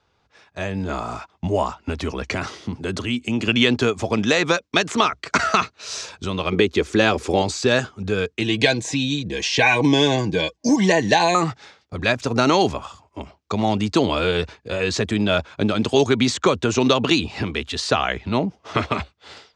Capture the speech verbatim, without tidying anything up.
En uh, moi, natuurlijk. Hè. De drie ingrediënten voor een leven met smaak. Zonder een beetje flair français, de elegantie, de charme, de oulala. Wat blijft er dan over? Oh, comment dit-on? Uh, uh, c'est une, een, een droge biscotte zonder brie. Een beetje saai, non?